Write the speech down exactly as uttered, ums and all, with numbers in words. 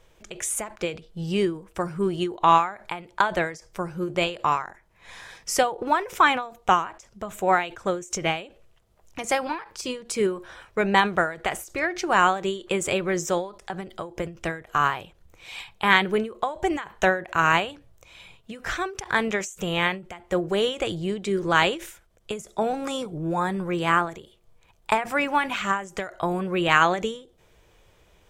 accepted you for who you are and others for who they are. So one final thought before I close today is I want you to remember that spirituality is a result of an open third eye. And when you open that third eye, you come to understand that the way that you do life is only one reality. Everyone has their own reality.